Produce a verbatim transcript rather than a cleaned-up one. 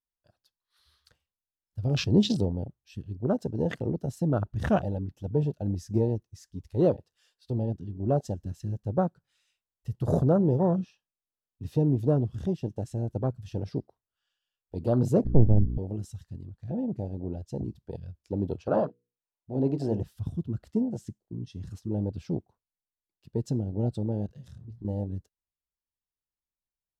הדבר השני שזה אומר, שרגולציה בדרך כלל לא תעשה מהפכה, אלא מתלבשת על מסגרת עסקית קיימת. זאת אומרת, רגולציה על תעשיית הטבק תתוכנן מראש לפי המבנה הנוכחי של תעשיית הטבק ושל השוק. וגם זה כמובן טוב לשחקנים הקיימים, כי הרגולציה נתפרת למידות שלהם. בואו נגיד שזה לפחות מקטין את הסיכון שיחסלו להם את השוק. כי בעצם הרגולציה אומרת איך מתנהלת